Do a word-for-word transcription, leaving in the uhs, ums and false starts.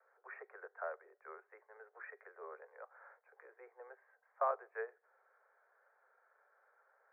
bu şekilde terbiye ediyoruz. Zihnimiz bu şekilde öğreniyor. Çünkü zihnimiz sadece